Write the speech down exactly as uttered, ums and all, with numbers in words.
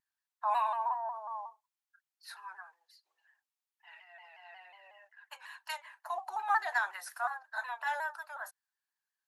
ああ、そうなんですね。へえ。え、で、高校までなんですか？あの、大学では